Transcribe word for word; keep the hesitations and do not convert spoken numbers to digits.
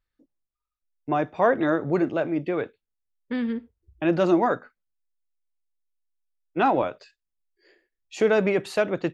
my partner wouldn't let me do it. Mm-hmm. And it doesn't work. Now what? Should I be upset with the